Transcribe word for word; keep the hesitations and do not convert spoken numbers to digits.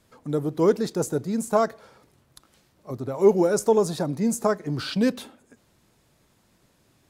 Und da wird deutlich, dass der Dienstag, also der Euro-U S-Dollar sich am Dienstag im Schnitt